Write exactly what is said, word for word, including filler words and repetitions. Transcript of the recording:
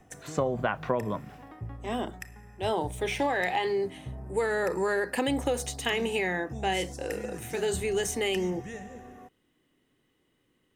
solve that problem. Yeah, no, for sure. And we're we're coming close to time here, but uh, for those of you listening,